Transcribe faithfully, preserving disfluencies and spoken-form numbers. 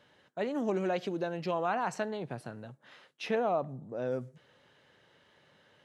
ولی این هول هولکی بودن جامعه رو اصلا نمیپسندم. چرا